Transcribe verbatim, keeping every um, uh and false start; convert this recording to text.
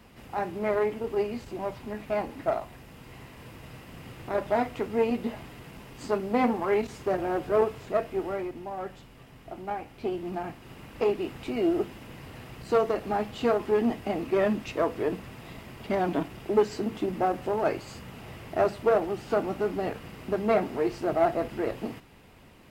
on Mary Louise Luffner Hancock. I'd like to read some memories that I wrote February and March of nineteen eighty-two so that my children and grandchildren can listen to my voice, as well as some of the, me- the memories that I have written.